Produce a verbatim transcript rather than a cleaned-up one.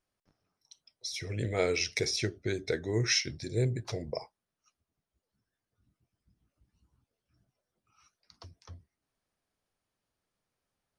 Sur l'image, Cassiopée est à gauche et Deneb est en bas.